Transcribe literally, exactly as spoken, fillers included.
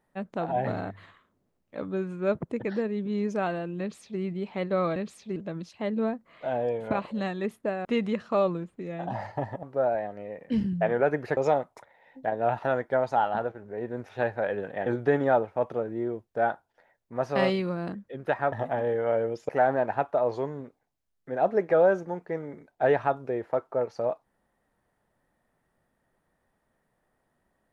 طب آه، بالظبط كده، ريفيوز على النيرسري دي حلوة ونيرسري ده مش حلوة. ايوه. فاحنا لسه تدي خالص يعني. بقى يعني، يعني ولادك بشكل مثلا، يعني لو احنا بنتكلم مثلا على الهدف البعيد، انت شايفه ال- يعني الدنيا الفتره دي وبتاع مثلا، ايوه. انت حابب ايوه ايوه بس يعني يعني حتى اظن من قبل الجواز ممكن اي حد يفكر، سواء